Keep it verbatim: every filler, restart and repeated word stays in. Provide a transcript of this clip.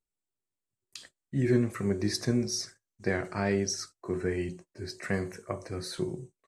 Even from a distance, their eyes conveyed the strength of their soul.